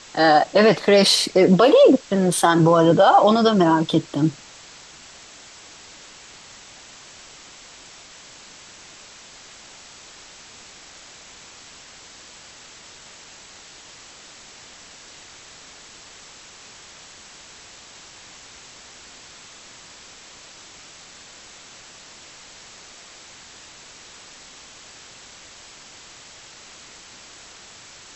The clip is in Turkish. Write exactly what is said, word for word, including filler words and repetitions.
Ee, evet, fresh. Ee, Bali'ye gittin mi sen bu arada? Onu da merak ettim.